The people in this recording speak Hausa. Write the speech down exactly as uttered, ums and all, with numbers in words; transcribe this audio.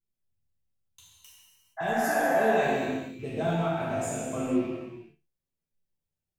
An sa ƙwallaye da dama a gasar ƙwallo.